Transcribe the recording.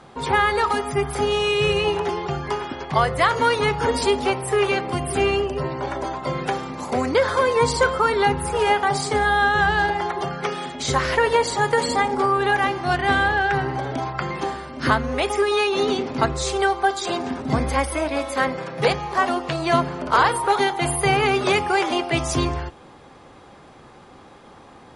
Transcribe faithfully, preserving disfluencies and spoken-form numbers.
چند قطوطی آدمای کوچیک توی بوتی، خونه های شکلاتی قشنگ، شهرهای شاد و شنگول و رنگ و رنگ، همه توی این پاچین و پاچین منتظرتن. بپر و بیا از باغ قصه یه گلی بچین.